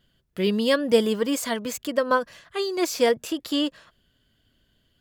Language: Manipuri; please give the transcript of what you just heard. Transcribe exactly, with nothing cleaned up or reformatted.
ꯄ꯭ꯔꯤꯃꯤꯌꯝ ꯗꯦꯂꯤꯚꯔꯤ ꯁꯔꯕꯤꯁꯀꯤꯗꯃꯛ ꯑꯩꯅ ꯁꯦꯜ ꯊꯤꯈꯤ,